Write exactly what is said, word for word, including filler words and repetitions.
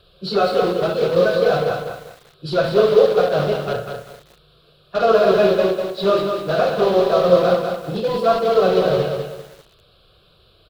石橋の向きは手を転がしてあげた。石橋を遠くかったのである。墓の中に入ると白い長い顔を持った男が右手に座っているのが見えたので、